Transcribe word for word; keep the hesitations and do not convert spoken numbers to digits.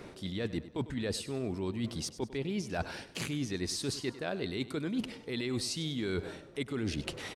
qu'il y a des populations aujourd'hui qui se paupérisent. La crise, elle est sociétale, elle est économique, elle est aussi euh, écologique.